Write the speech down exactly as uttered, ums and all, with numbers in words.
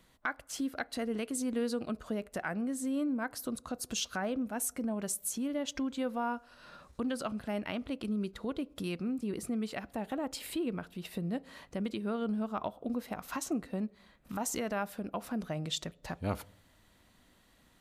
aktiv aktuelle Legacy-Lösungen und Projekte angesehen. Magst du uns kurz beschreiben, was genau das Ziel der Studie war und uns auch einen kleinen Einblick in die Methodik geben? Die ist nämlich, ihr habt da relativ viel gemacht, wie ich finde, damit die Hörerinnen und Hörer auch ungefähr erfassen können, was ihr da für einen Aufwand reingesteckt habt. Ja.